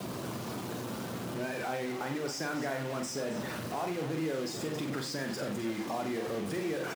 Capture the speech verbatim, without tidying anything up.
I, I knew a sound guy who once said, audio video is fifty percent of the audio of video.